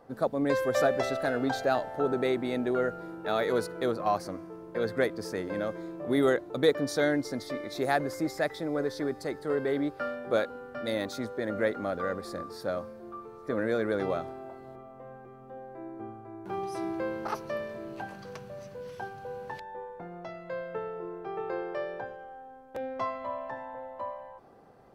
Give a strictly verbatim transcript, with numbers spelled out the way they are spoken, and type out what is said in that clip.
A couple of minutes before Cypress just kind of reached out, pulled the baby into her. Uh, it was it was awesome. It was great to see. You know, we were a bit concerned since she she had the C-section whether she would take to her baby, but man, she's been a great mother ever since. So, doing really really well.